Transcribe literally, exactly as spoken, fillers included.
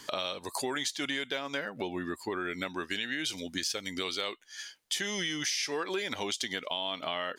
uh, recording studio down there where we recorded a number of interviews, and we'll be sending those out to you shortly and hosting it on our